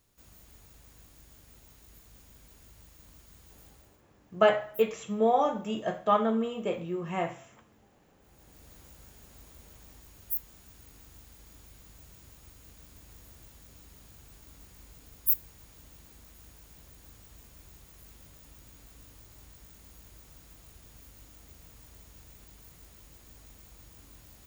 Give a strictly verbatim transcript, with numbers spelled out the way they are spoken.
But it's more the autonomy that you have.